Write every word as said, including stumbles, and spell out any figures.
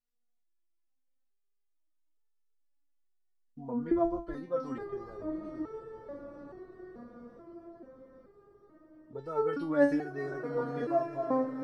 Mummy papa पहली बार थोड़ी खेल जा रहे हैं। बता, अगर तू वैसे देख रहा है तो मम्मी पापा